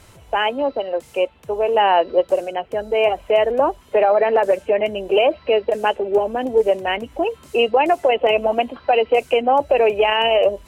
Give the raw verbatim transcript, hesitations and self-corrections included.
años en los que tuve la determinación de hacerlo, pero ahora en la versión en inglés, que es The Mad Woman with a Mannequin. Y bueno, pues en momentos parecía que no, pero ya